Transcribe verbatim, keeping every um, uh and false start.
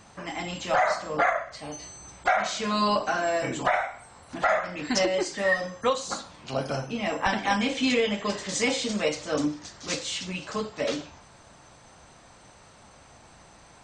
Any job store, Ted? You sure? Um, I'm having repairs done. Russ, would you like that? You know, and, and if you're in a good position with them, which we could be,